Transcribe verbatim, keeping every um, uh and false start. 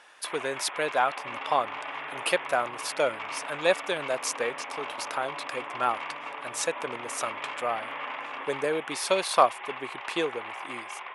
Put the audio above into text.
were then spread out in the pond and kept down with stones, and left there in that state till it was time to take them out and set them in the sun to dry, when they would be so soft that we could peel them with ease.